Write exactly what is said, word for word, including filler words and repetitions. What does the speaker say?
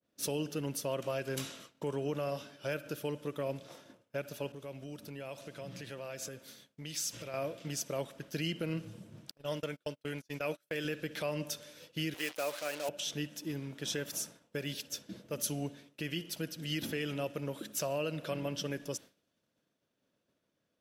sollten, und zwar bei dem Corona-Härtefallprogramm. Härtefallprogramm wurden ja auch bekanntlicherweise Missbrauch, Missbrauch betrieben. In anderen Kantonen sind auch Fälle bekannt. Hier wird auch ein Abschnitt im Geschäftsbericht dazu gewidmet. Wir fehlen aber noch Zahlen. Kann man schon etwas